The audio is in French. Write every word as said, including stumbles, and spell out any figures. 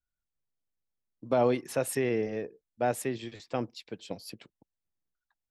Bah oui, ça c'est bah c'est juste un petit peu de chance, c'est tout.